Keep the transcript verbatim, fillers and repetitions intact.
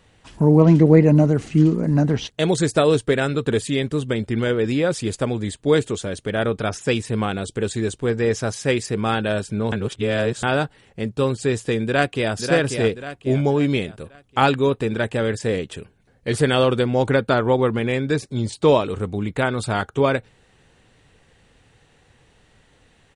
Hemos estado esperando trescientos veintinueve días y estamos dispuestos a esperar otras seis semanas, pero si después de esas seis semanas no nos llega nada, entonces tendrá que hacerse un movimiento. Algo tendrá que haberse hecho. El senador demócrata Robert Menéndez instó a los republicanos a actuar